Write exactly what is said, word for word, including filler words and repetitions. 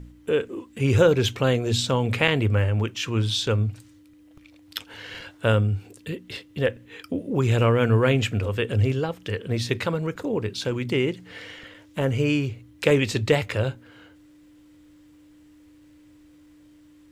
uh, he heard us playing this song Candyman, which was, um, um, you know, we had our own arrangement of it, and he loved it. And he said, come and record it. So we did. And he gave it to Decca,